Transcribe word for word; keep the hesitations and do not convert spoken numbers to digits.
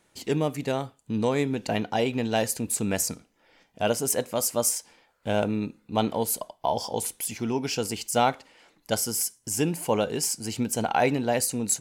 dich immer wieder neu mit deinen eigenen Leistungen zu messen. Ja, das ist etwas, was ähm, man aus, auch aus psychologischer Sicht sagt, dass es sinnvoller ist, sich mit seinen eigenen Leistungen zu